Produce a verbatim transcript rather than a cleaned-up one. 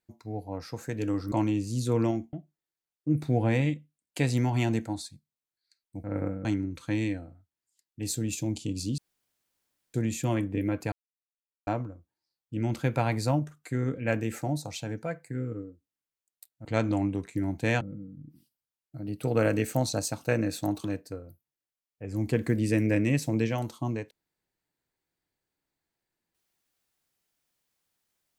pour euh, chauffer des logements, en les isolant, on pourrait quasiment rien dépenser. Donc, euh, il montrait euh, les solutions qui existent, solutions avec des matériaux stables. Il montrait par exemple que la défense, alors je ne savais pas que, euh, là dans le documentaire, euh, les tours de la défense, là, certaines, elles sont en train d'être, euh, elles ont quelques dizaines d'années, elles sont déjà en train d'être